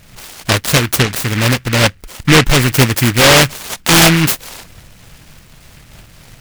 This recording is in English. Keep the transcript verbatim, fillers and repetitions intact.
uh, trade talks at the minute, but uh, no positivity there. And